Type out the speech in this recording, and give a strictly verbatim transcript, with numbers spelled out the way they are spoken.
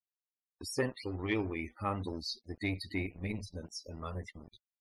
The Central Railway handles the day-to-day maintenance and management.